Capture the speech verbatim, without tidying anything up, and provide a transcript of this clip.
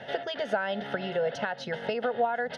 specifically designed for you to attach your favorite water